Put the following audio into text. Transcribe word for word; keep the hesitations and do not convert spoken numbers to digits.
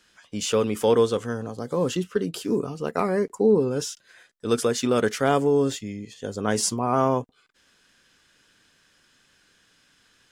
he showed me photos of her, and I was like, oh, she's pretty cute. I was like, all right, cool. Let's. It looks like she loves to travel. She, she has a nice smile.